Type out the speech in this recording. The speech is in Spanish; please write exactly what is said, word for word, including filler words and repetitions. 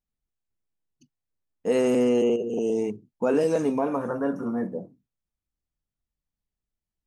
Eh, ¿cuál es el animal más grande del planeta?